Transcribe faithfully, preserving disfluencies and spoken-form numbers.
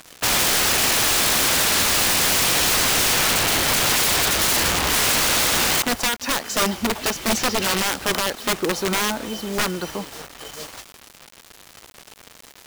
That's our taxi. We've just been sitting on that for about three quarters of an hour. It was wonderful.